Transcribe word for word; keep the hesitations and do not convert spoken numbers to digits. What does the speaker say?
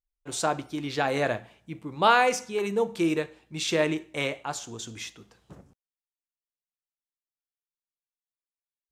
sabe que ele já era, e por mais que ele não queira, Michelle é a sua substituta.